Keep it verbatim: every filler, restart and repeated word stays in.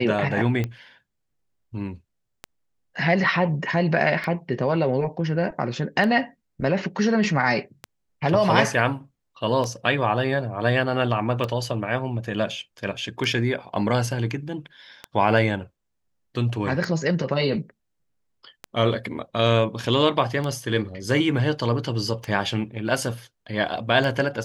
ايوه. ده ده ه- يومي. مم. هل حد هل بقى حد تولى موضوع الكوشه ده؟ علشان انا ملف الكوشه ده مش معايا. هل طب هو خلاص يا معاك؟ عم، خلاص، ايوه، عليا انا عليا انا انا اللي عمال بتواصل معاهم. ما تقلقش ما تقلقش، الكوشه دي امرها سهل جدا، وعليا انا. دونت وري. هتخلص امتى طيب؟ اقول لك آه خلال اربع ايام استلمها زي ما هي طلبتها بالظبط. هي عشان للاسف هي بقى لها ثلاث